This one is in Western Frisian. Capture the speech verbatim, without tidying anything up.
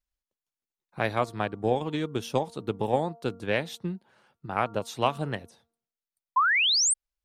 Hy hat mei de boarlju besocht de brân te dwêsten, mar dat slagge net.